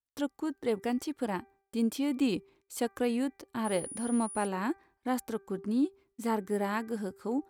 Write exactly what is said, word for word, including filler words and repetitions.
राष्ट्रकूट रेबगान्थिफोरा दिन्थियो दि चक्रयुध आरो धर्मपालआ राष्ट्रकूटनि जारगोरा गोहोखौ